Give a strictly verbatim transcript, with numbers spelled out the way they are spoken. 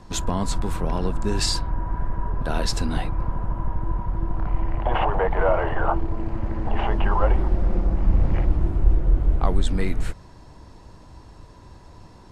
responsible for all of this dies tonight. If we make it out of here, you think you're ready? I was made for